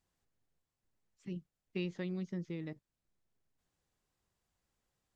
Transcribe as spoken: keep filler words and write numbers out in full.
Sí, sí, soy muy sensible.